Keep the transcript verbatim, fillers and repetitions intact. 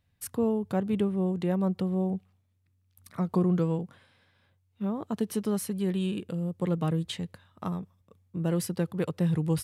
karbidovou, diamantovou a korundovou. Jo? A teď se to zase dělí uh, podle barviček a berou se to jakoby o té hrubosti.